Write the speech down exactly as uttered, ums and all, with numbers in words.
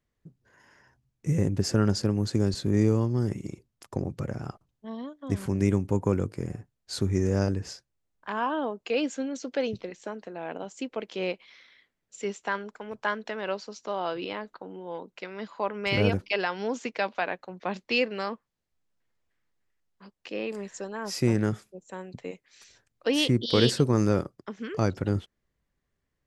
Eh, empezaron a hacer música en su idioma y como para Ah, difundir un poco lo que sus ideales. ah, ok, suena súper interesante, la verdad, sí, porque si están como tan temerosos todavía, como qué mejor medio Claro. que la música para compartir, ¿no? Ok, me suena Sí, bastante no. interesante. Oye, Sí, por eso y... cuando... Ujú. Ay, perdón.